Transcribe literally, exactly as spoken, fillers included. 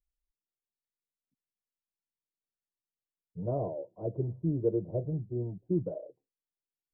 Now I can see that it hasn't been too bad.